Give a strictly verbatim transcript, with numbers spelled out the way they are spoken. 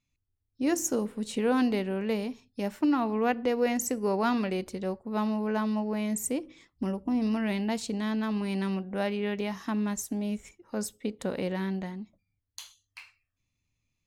Yusuf Kironde-Lule yafuna obulwadde bw'ensigo obwamuleetera okuva mu bulamu bw'ensi mu lukumi mu lwenda kinaana mu ena mu ddwaliro lya Hammersmith Hospital e London.